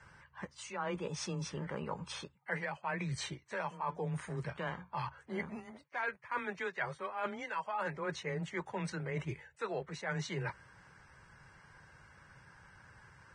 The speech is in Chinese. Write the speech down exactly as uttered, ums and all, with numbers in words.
很需要一点信心跟勇气，而且要花力气，这要花功夫的。嗯、对啊，你你他他们就讲说啊，民进党花很多钱去控制媒体，这个我不相信啦。